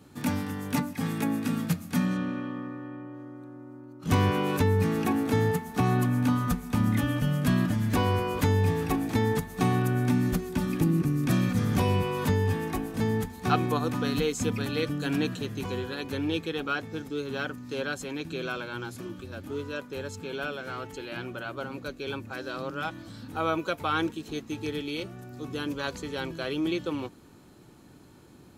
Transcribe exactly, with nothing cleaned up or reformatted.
हम बहुत पहले इससे पहले गन्ने की खेती करी रहे। गन्ने के बाद फिर दो हज़ार तेरह से ने केला लगाना शुरू किया। दो हज़ार तेरह से केला लगावत चले आन बराबर हमका केला में फायदा हो रहा। अब हमका पान की खेती के लिए उद्यान विभाग से जानकारी मिली तो